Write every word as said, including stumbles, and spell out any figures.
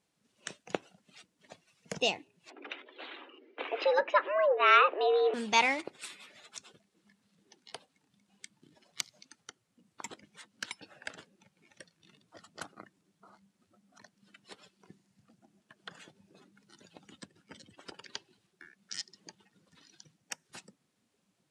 There. It should look something like that, maybe even better.